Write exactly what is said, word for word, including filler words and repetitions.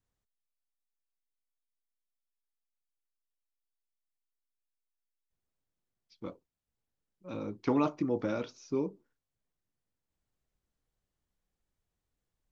Aspetta, eh, ti ho un attimo perso.